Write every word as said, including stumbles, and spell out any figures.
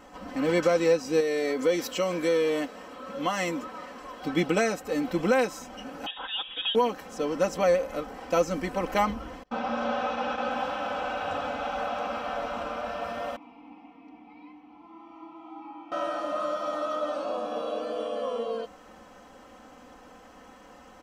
and everybody has a very strong uh, mind to be blessed and to bless work. So that's why a thousand people come.